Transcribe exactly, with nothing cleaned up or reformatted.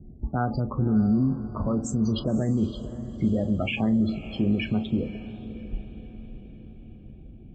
Starterkolonien kreuzen sich dabei nicht, sie werden wahrscheinlich chemisch markiert.